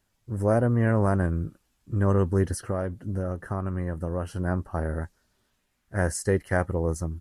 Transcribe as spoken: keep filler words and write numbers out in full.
Vladimir Lenin notably described the economy of the Russian Empire as state capitalism.